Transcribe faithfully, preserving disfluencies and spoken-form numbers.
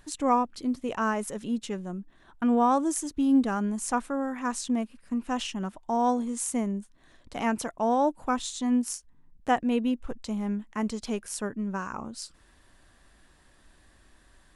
has dropped into the eyes of each of them, and while this is being done, the sufferer has to make a confession of all his sins, to answer all questions that may be put to him, and to take certain vows.